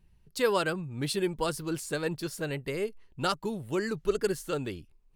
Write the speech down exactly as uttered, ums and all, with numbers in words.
వచ్చే వారం machine impossible seven చూస్తానంటే నాకు వొళ్ళు పులకరిస్తోంది.